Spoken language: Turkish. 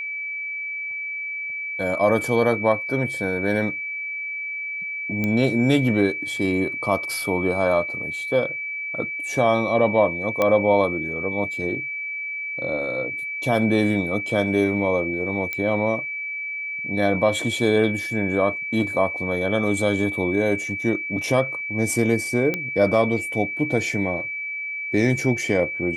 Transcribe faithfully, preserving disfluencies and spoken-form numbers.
E, araç olarak baktığım için hani benim ne, ne gibi şeyi katkısı oluyor hayatıma işte. E, Şu an arabam yok. Araba alabiliyorum. Okey. E, Kendi evim yok. Kendi evimi alabiliyorum. Okey ama yani başka şeyleri düşününce ak- ilk aklıma gelen özel jet oluyor. Çünkü uçak meselesi ya daha doğrusu toplu taşıma beni çok şey yapıyor.